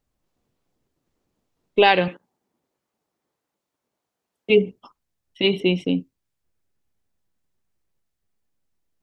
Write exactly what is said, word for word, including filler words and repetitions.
Claro, sí, sí, sí, sí.